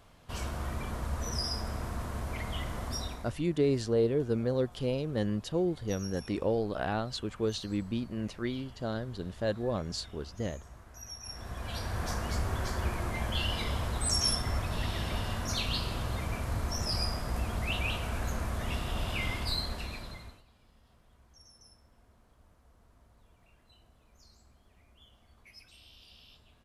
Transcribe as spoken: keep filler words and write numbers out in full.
A few days later, the miller came and told him that the old ass, which was to be beaten three times and fed once, was dead.